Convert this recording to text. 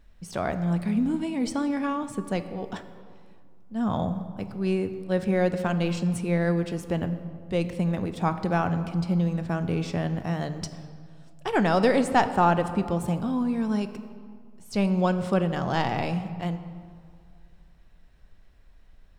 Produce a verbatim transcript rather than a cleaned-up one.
store and they're like, are you moving? Are you selling your house? It's like, well, no, like we live here, the foundation's here, which has been a big thing that we've talked about, and continuing the foundation. And I don't know, there is that thought of people saying, oh, you're like staying one foot in L A. And